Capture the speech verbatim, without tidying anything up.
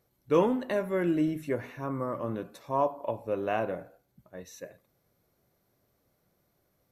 Don't ever leave your hammer on the top of the ladder, I said.